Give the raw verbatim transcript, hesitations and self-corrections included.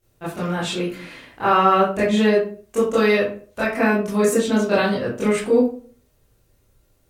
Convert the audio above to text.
v tom našli. A, takže toto je taká dvojsečná zbraň trošku.